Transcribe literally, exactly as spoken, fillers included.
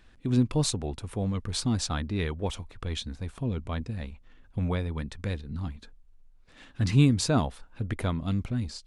It was impossible to form a precise idea what occupations they followed by day and where they went to bed at night. And he himself had become unplaced.